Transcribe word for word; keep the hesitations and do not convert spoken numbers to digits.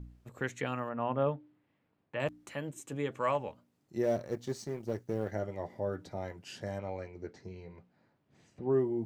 of Cristiano Ronaldo, that tends to be a problem. Yeah, it just seems like they're having a hard time channeling the team through